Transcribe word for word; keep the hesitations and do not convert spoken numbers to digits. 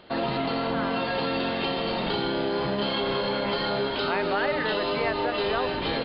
I invited her, but she had something else to do.